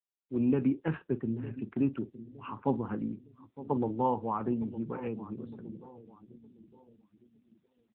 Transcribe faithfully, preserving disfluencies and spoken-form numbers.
والنبي أثبت إنها فكرته وحفظها ليه صلى الله عليه وآله وسلم.